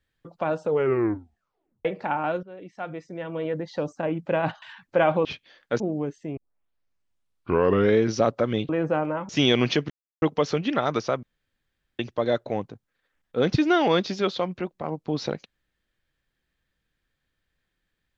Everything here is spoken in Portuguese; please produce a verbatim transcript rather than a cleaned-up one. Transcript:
preocupação era em casa e saber se minha mãe ia deixar eu sair pra, pra rua, assim. Cara, é exatamente. Lesar na rua. Sim, eu não tinha preocupação de nada, sabe? Tem que pagar a conta. Antes não, antes eu só me preocupava, pô, será que